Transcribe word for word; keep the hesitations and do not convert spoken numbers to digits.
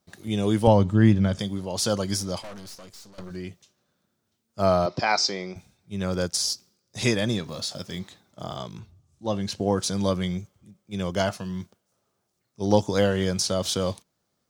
you know, we've all agreed, and I think we've all said, like, this is the hardest, like, celebrity uh, passing, you know, that's hit any of us, I think. Um, loving sports and loving, you know, a guy from the local area and stuff. So,